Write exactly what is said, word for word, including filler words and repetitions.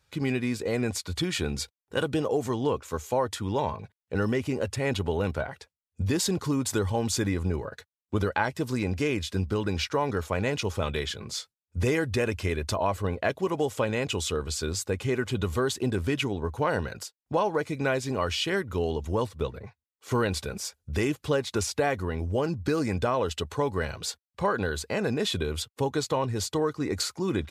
communities, and institutions that have been overlooked for far too long and are making a tangible impact. This includes their home city of Newark, where they're actively engaged in building stronger financial foundations. They are dedicated to offering equitable financial services that cater to diverse individual requirements while recognizing our shared goal of wealth building. For instance, they've pledged a staggering one billion dollars to programs, partners, and initiatives focused on historically excluded